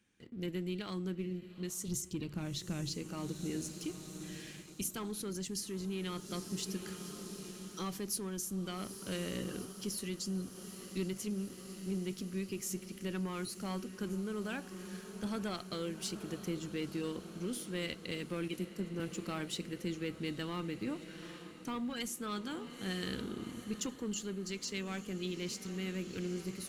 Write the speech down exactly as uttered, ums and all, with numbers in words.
nedeniyle alınabilmesi riskiyle karşı karşıya kaldık ne yazık ki. İstanbul Sözleşmesi sürecini yeni atlatmıştık. Afet sonrasında e, ki sürecin yönetimindeki büyük eksikliklere maruz kaldık. Kadınlar olarak daha da ağır bir şekilde tecrübe ediyoruz ve e, bölgedeki kadınlar çok ağır bir şekilde tecrübe etmeye devam ediyor. Tam bu esnada e, birçok konuşulabilecek şey varken iyileştirmeye ve önümüzdeki